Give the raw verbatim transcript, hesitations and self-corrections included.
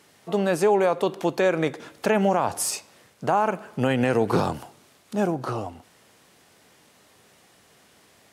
Dumnezeului Atotputernic, tremurați, dar noi ne rugăm, ne rugăm.